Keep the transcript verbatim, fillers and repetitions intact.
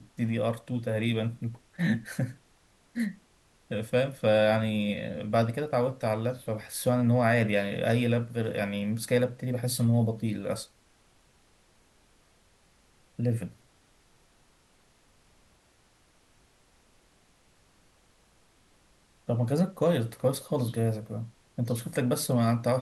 دي دي ار اتنين تقريبا. فاهم؟ فيعني بعد كده اتعودت على اللاب، فبحسه يعني ان هو عادي، يعني اي لاب غير يعني مسك اي لاب تاني بحس ان هو بطيء للاسف. حداشر. طب ما جهازك كويس كويس خالص جهازك بقى. انت مشكلتك بس ما انت